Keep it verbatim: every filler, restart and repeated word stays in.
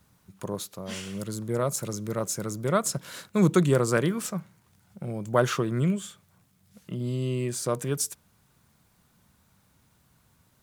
просто разбираться, разбираться и разбираться. Ну, в итоге я разорился, вот, большой минус, и, соответственно,